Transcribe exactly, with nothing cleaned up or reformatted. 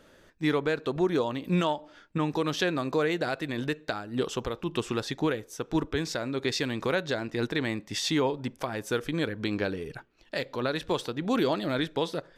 di Roberto Burioni, no, non conoscendo ancora i dati nel dettaglio, soprattutto sulla sicurezza, pur pensando che siano incoraggianti, altrimenti C E O di Pfizer finirebbe in galera. Ecco, la risposta di Burioni è una risposta